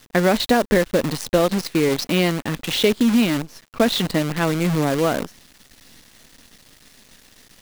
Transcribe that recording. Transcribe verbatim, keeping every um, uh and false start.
I rushed out barefoot and dispelled his fears, and, after shaking hands, questioned him how he knew who I was.